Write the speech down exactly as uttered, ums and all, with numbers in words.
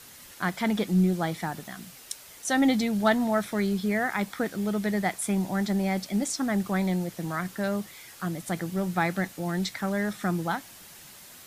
uh, kind of get new life out of them. So I'm going to do one more for you here. I put a little bit of that same orange on the edge, and this time I'm going in with the Morocco. Um, it's like a real vibrant orange color from Luck.